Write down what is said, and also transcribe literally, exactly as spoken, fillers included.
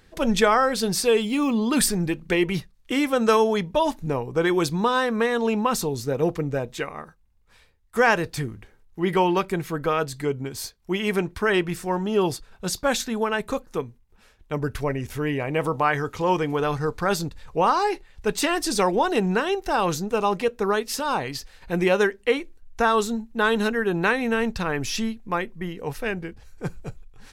open jars and say you loosened it, baby, even though we both know that it was my manly muscles that opened that jar. Gratitude. We go looking for God's goodness. We even pray before meals, especially when I cook them. Number twenty-three, I never buy her clothing without her present. Why? The chances are one in nine thousand that I'll get the right size, and the other eight thousand nine hundred ninety-nine times she might be offended.